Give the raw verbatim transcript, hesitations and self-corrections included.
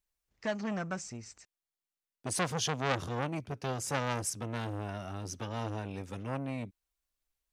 Cadre n'a bassiste. בסוף השבוע האחרון התפטר שר ההסברה הלבנוני